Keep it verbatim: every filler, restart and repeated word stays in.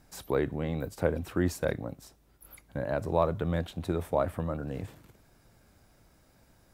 splayed wing that's tied in three segments, and it adds a lot of dimension to the fly from underneath.